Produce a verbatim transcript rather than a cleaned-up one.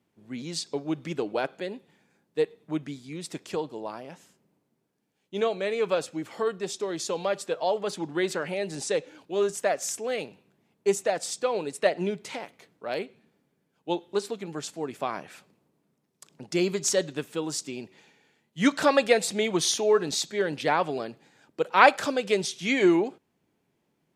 reason, would be the weapon that would be used to kill Goliath? You know, many of us, we've heard this story so much that all of us would raise our hands and say, well, it's that sling. It's that stone. It's that new tech, right? Well, let's look in verse forty-five. David said to the Philistine, you come against me with sword and spear and javelin, but I come against you